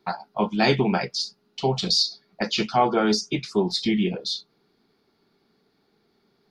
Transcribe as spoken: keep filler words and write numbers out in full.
of label mates Tortoise at Chicago's Idful Studios.